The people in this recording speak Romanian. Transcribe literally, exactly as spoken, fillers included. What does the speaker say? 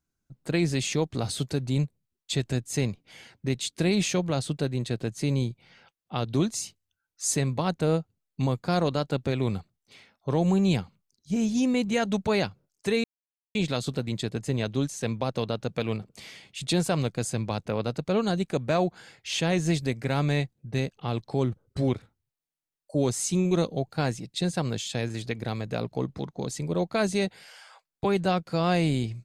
treizeci și opt la sută din cetățeni. Deci treizeci și opt la sută din cetățenii adulți se îmbată măcar o dată pe lună. România e imediat după ea. treizeci și cinci la sută din cetățenii adulți se îmbată o dată pe lună. Și ce înseamnă că se îmbată o dată pe lună? Adică beau șaizeci de grame de alcool pur cu o singură ocazie. Ce înseamnă șaizeci de grame de alcool pur cu o singură ocazie? Păi dacă ai